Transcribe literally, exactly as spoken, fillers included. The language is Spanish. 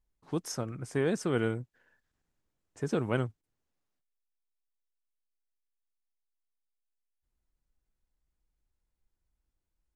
Hudson, se ve súper, se ve súper bueno.